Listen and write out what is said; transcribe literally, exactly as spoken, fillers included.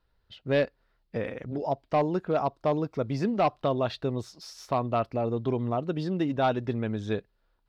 Ve e, bu aptallık ve aptallıkla bizim de aptallaştığımız standartlarda, durumlarda bizim de ideal edilmemizi